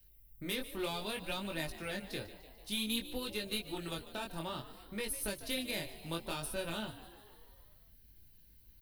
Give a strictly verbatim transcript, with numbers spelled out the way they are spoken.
में flower drum restaurant च चीनी भोजन दी गुणवत्ता थमां में सच्चें गै मुतासर आं।